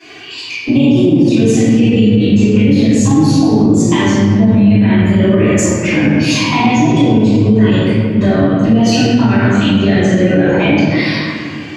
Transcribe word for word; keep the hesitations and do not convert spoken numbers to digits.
Making has recently been integrated in some schools as a Pune, Bangalore, et cetera. And as I told you, like the western part of India is a little ahead.